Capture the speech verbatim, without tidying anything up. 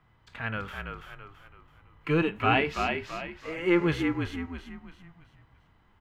kind of kind of good advice. It was it was it was